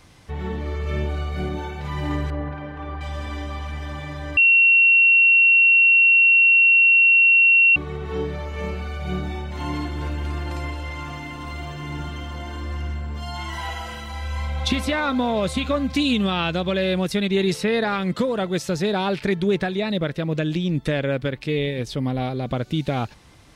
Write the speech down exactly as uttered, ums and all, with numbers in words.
Ci siamo, si continua dopo le emozioni di ieri sera, ancora questa sera altre due italiane. Partiamo dall'Inter perché insomma la, la partita